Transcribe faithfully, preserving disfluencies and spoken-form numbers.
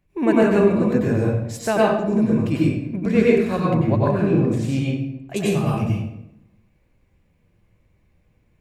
ꯃꯇꯝ ꯑꯃꯗ ꯁ꯭ꯇꯥꯐ ꯄꯨꯝꯅꯃꯛꯀꯤ ꯕ꯭ꯔꯦꯛ ꯊꯥꯕꯒꯤ ꯋꯥꯈꯜꯂꯣꯟ ꯑꯁꯤ ꯑꯩ ꯄꯥꯝꯗꯦ꯫